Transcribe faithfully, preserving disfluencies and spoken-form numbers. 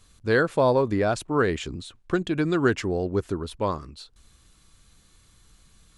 There follow the aspirations printed in the ritual with the response.